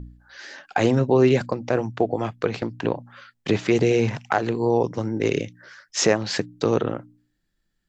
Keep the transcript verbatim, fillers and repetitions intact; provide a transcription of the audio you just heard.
Ahí me podrías contar un poco más, por ejemplo, ¿prefieres algo donde sea un sector